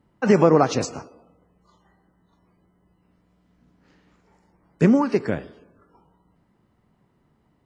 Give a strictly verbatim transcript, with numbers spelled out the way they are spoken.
adevărul acesta. Pe multe căi.